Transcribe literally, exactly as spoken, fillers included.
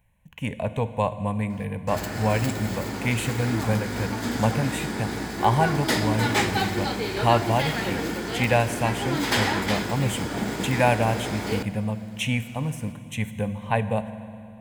ꯀꯤ ꯑꯇꯣꯞꯄ ꯃꯃꯤꯡ ꯂꯩꯔꯕ ꯄꯨꯋꯥꯔꯤ ꯏꯕ ꯀꯦꯁꯥꯚꯟ ꯚꯦꯂꯀꯔ ꯃꯊꯪꯁꯤꯠꯅ ꯑꯍꯥꯟꯕ ꯄꯨꯋꯥꯔꯤ ꯏꯕ ꯈꯥ ꯚꯥꯔꯠꯀꯤ ꯆꯤꯔꯥ ꯁꯥꯁꯟ ꯇꯧꯈꯤꯕ ꯑꯃꯁꯨꯡ ꯆꯤꯔꯥ ꯔꯥꯖꯅꯤꯇꯤꯒꯤꯗꯃꯛ ꯆꯤꯐ ꯑꯃꯁꯨꯡ ꯆꯤꯐꯗꯝ ꯍꯥꯏꯕ